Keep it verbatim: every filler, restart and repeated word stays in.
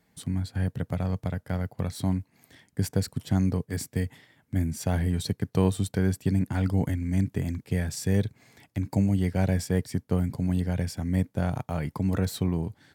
Es un mensaje preparado para cada corazón que está escuchando este mensaje. Yo sé que todos ustedes tienen algo en mente en qué hacer, en cómo llegar a ese éxito, en cómo llegar a esa meta uh, y cómo resolu-